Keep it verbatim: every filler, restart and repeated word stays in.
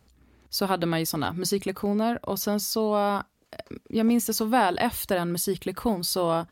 så hade man ju sådana musiklektioner. Och sen så, jag minns det så väl, efter en musiklektion så